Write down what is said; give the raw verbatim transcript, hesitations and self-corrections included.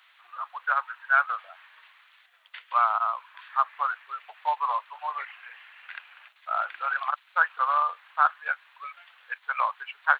اصولا مجوزی ندادن و همکاری توی مخابرات رو ما داشتیم و داریم حتی سایت‌ها را تقویت می‌کنیم، اطلاعاتش رو